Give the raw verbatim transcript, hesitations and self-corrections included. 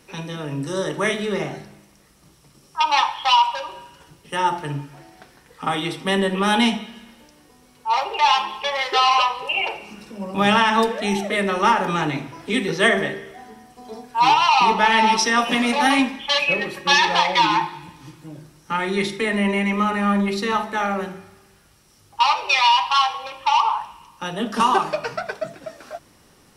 I'm doing good. Where are you at? I'm out shopping. Shopping. Are you spending money? Oh, yeah, I'm spending it all on you. Well, I hope you spend a lot of money. You deserve it. Oh. You buying yourself anything? Are you spending any money on yourself, darling? Oh, yeah, I bought a new car. A new car?